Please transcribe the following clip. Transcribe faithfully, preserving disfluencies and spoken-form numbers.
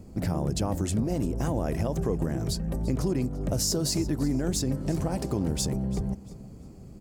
College offers many allied health programs, including associate degree nursing and practical nursing.